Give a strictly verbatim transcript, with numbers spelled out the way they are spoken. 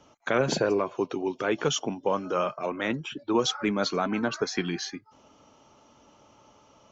Cada cel·la fotovoltaica es compon de, almenys, dues primes làmines de silici.